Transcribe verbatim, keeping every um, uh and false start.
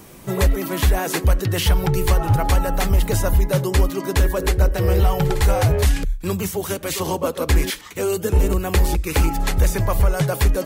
Não é pra invejar, é pra te deixar motivado. Trabalha também, esquece a vida do outro, que Deus vai te dar também lá um bocado. Num bifo rap é só rouba tua bitch. Eu e o dinheiro na música é hit. Tá sempre a falar da vida